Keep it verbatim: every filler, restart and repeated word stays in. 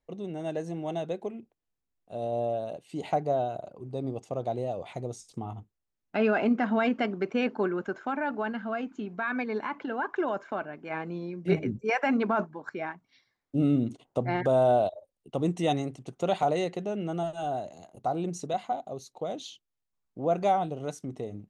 برضو ان انا لازم وانا باكل آه في حاجه قدامي بتفرج عليها او حاجه بسمعها. ايوه، انت هوايتك بتاكل وتتفرج، وانا هوايتي بعمل الاكل واكل واتفرج، يعني ب- زياده اني بطبخ يعني. امم آه، طب آه، طب انت يعني انت بتقترح عليا كده ان انا اتعلم سباحة او سكواش وارجع للرسم تاني.